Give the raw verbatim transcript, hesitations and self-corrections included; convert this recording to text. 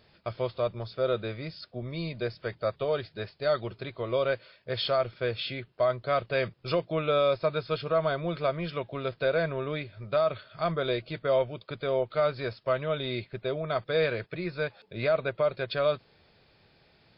A fost o atmosferă de vis cu mii de spectatori, de steaguri tricolore, eșarfe și pancarte. Jocul s-a desfășurat mai mult la mijlocul terenului, dar ambele echipe au avut câte o ocazie, spaniolii câte una pe reprize, iar de partea cealaltă